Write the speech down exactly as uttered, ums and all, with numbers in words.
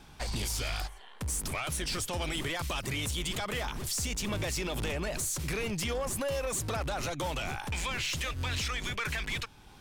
Пятница. С двадцать шестого ноября по третьего декабря в сети магазинов ДНС грандиозная распродажа года. Вас ждет большой выбор компьютеров.